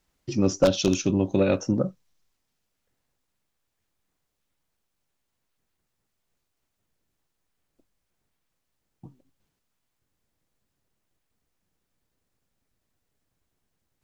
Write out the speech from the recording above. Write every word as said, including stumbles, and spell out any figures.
Peki nasıl ders çalışıyordun okul hayatında?